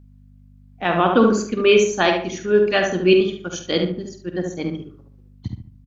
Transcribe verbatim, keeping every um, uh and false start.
Erwartungsgemäß zeigt die Schulklasse wenig Verständnis für das Handyverbot.